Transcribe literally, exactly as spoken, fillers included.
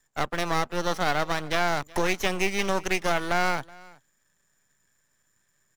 ਆਪਣੇ ਮਾਂ ਪਿਓ ਦਾ ਸਹਾਰਾ ਬਣ ਜਾ, ਕੋਈ ਚੰਗੀ ਜੀ ਨੌਕਰੀ ਕਰ ਲਾ।